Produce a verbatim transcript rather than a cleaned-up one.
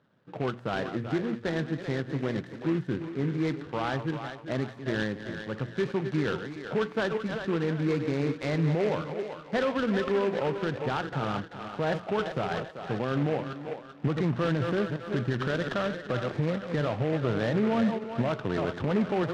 Courtside is giving fans a chance to win exclusive N B A prizes and experiences like official gear, courtside seats to an N B A game, and more. Head over to Michelob Ultra dot com slash courtside to learn more. Looking for an assist with your credit card but can't get a hold of anyone? Luckily, with twenty-four